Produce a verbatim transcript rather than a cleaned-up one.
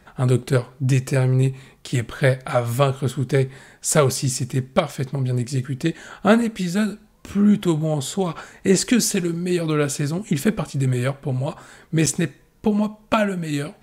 Un docteur déterminé qui est prêt à vaincre Suitei, ça aussi c'était parfaitement bien exécuté. Un épisode plutôt bon en soi. Est-ce que c'est le meilleur de la saison? Il fait partie des meilleurs pour moi, mais ce n'est pour moi pas le meilleur.